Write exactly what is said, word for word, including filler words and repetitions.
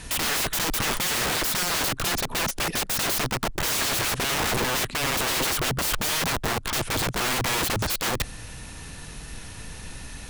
As a consequence, the excess of the proportion available for working resources will be swallowed up by profits available to the state.